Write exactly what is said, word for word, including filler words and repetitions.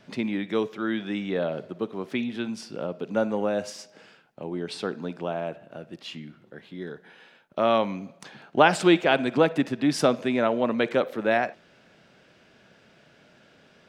continue to go through the uh, the book of Ephesians, uh, but nonetheless, uh, we are certainly glad uh, that you are here. Um, last week, I neglected to do something, and I want to make up for that.